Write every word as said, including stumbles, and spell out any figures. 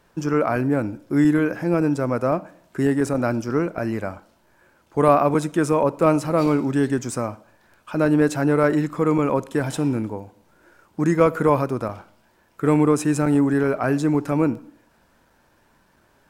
줄을 알면 의를 행하는 자마다 그에게서 난 줄을 알리라. 보라, 아버지께서 어떠한 사랑을 우리에게 주사 하나님의 자녀라 일컬음을 얻게 하셨는고. 우리가 그러하도다. 그러므로 세상이 우리를 알지 못함은